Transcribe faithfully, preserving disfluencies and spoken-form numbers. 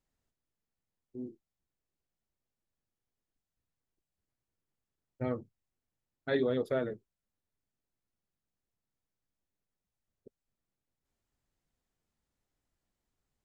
مم. آه. ايوه ايوه فعلا.